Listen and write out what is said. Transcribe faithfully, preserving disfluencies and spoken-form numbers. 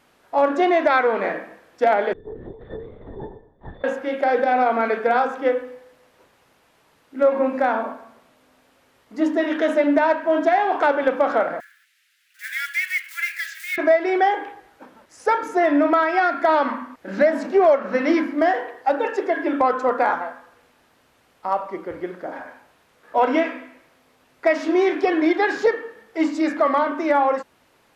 और जिन इदारों ने चाहे इसकी का इदारा हमारे द्रास के लोगों का हो, जिस तरीके से इमदाद पहुंचाए वो काबिल फख्र है। अभी भी पूरी कश्मीर वैली में सबसे नुमायां काम रेस्क्यू और रिलीफ में, अगरचे करगिल बहुत छोटा है, आपके करगिल का है। और ये कश्मीर के लीडरशिप इस चीज को मानती है और